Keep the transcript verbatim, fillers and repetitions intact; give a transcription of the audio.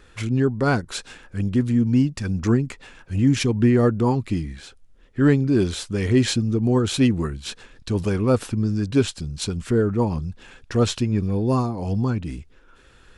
in your backs, and give you meat and drink, and you shall be our donkeys." Hearing this, they hastened the more seawards, till they left them in the distance, and fared on, trusting in Allah Almighty.